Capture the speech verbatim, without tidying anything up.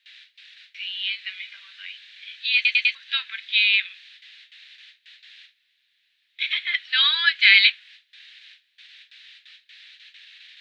Sí, él también está jugando ahí. Y es, es, es justo porque... no, ya él es